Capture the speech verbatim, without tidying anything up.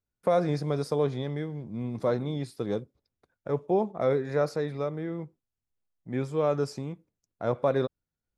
fazem isso, mas essa lojinha meio não faz nem isso, tá ligado? Aí eu, pô, aí eu já saí de lá meio, meio zoado assim. Aí eu parei lá.